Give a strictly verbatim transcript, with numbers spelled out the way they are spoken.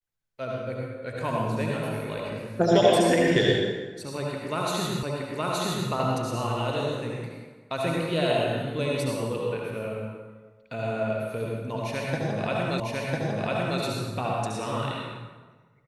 a, a, a common thing, I feel like. That's what I was thinking. So like, if that's just like if that's just bad design, I don't think. I think yeah, you blame yourself a little bit for uh, for not checking. But I think that's checking. But I think that's just bad design.